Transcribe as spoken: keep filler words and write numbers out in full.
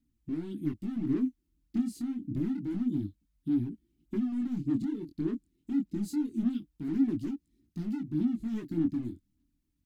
ᱱᱚᱣᱟ ᱮᱴᱤᱮᱢ ᱨᱮ ᱛᱤᱥ ᱦᱚᱸ ᱵᱷᱤᱲ ᱵᱟᱹᱱᱩᱜᱼᱟ ᱟᱨ ᱤᱧ ᱱᱚᱰᱮ ᱦᱤᱡᱩᱜ ᱚᱠᱛᱚ ᱤᱧ ᱛᱤᱥ ᱦᱚᱸ ᱤᱧᱟᱹᱜ ᱯᱟᱞᱟ ᱞᱟᱹᱜᱤᱫ ᱛᱟᱸᱜᱤ ᱵᱟᱝ ᱦᱩᱭ ᱟᱠᱟᱱ ᱛᱤᱧᱟ।